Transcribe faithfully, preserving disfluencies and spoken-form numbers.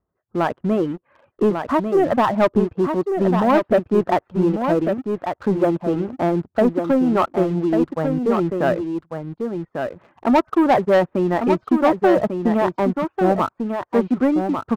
like me, is like passionate me, about helping people to be more effective at communicating, at presenting, and basically not being weird when doing so. When doing so. And what's cool about Zerafina is she's also a singer and performer. So she brings this